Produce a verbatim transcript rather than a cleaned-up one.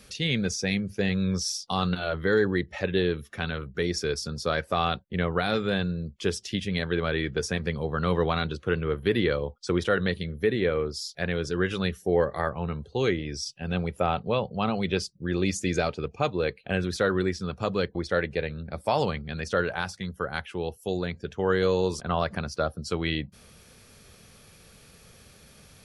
the same things on a very repetitive kind of basis. And so I thought, you know, rather than just teaching everybody the same thing over and over, why not just put it into a video? So we started making videos, and it was originally for our own employees. And then we thought, well, why don't we just release these out to the public? And as we started releasing to the public, we started getting a following, and they started asking for actual full length tutorials and all that kind of stuff. And so we